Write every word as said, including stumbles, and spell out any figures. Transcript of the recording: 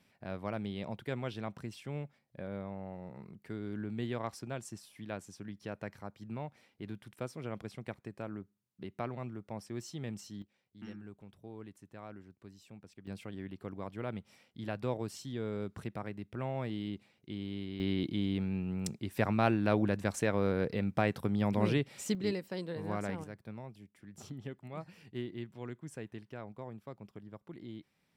Euh, voilà, mais en tout cas, moi, j'ai l'impression euh, que le meilleur Arsenal, c'est celui-là, c'est celui qui attaque rapidement. Et de toute façon, j'ai l'impression qu'Arteta le est pas loin de le penser aussi, même si il aime le contrôle, et cetera, le jeu de position, parce que bien sûr, il y a eu l'école Guardiola, mais il adore aussi euh, préparer des plans et, et, et, et faire mal là où l'adversaire euh, aime pas être mis en danger. Oui, cibler et, les failles de l'adversaire. Voilà, exactement, ouais. tu, tu le dis mieux que moi. Et, et pour le coup, ça a été le cas encore une fois contre Liverpool. Et